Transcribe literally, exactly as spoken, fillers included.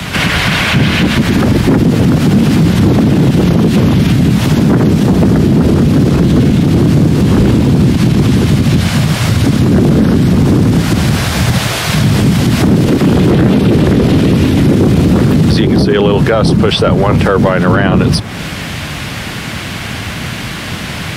So you can see a little gust push that one turbine around. It's